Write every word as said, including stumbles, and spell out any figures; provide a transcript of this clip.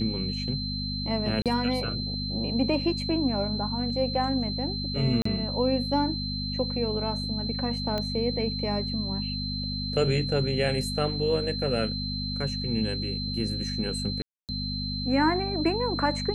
bunun için. Evet, Eğer yani istersen. bir de hiç bilmiyorum. Daha önce gelmedim. Ee, Hmm. o yüzden çok iyi olur aslında. Birkaç tavsiyeye de ihtiyacım var. Tabii tabii, yani İstanbul'a ne kadar, kaç günlüğüne bir gezi düşünüyorsun peki? Yani bilmiyorum kaç gün